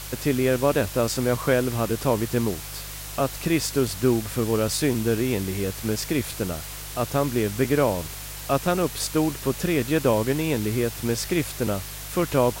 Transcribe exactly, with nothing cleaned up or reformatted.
till er var detta som jag själv hade tagit emot, att Kristus dog för våra synder i enlighet med skrifterna, att han blev begravd, att han uppstod på tredje dagen i enlighet med skrifterna, förtag